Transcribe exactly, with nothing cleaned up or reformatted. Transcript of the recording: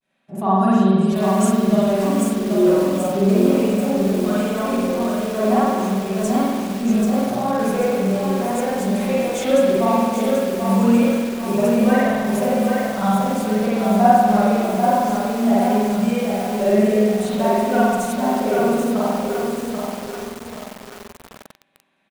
Enfin, moi j'ai déjà inscrit dans la course, et c'est voilà, je comprends le fait que les personnes ont fait quelque chose de pas quelque chose de pas volé, et parce que voilà, on fait un truc sur lequel on va, on va, on va, on va, on va, l'idée, je sais pas,